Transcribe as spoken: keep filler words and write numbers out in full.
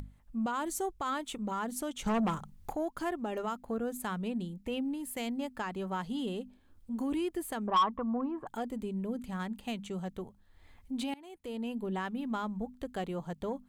બારસો પાંચ બારસો છમાં ખોખર બળવાખોરો સામેની તેમની સૈન્ય કાર્યવાહીએ ઘુરિદ સમ્રાટ મુઇઝ અદ દીનનું ધ્યાન ખેંચ્યું હતું, જેણે તેને ગુલામીમાં મુક્ત કર્યો હતો